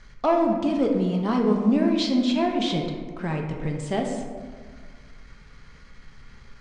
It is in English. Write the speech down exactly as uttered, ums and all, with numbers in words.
"Oh, give it me, and I will nourish and cherish it," cried the princess.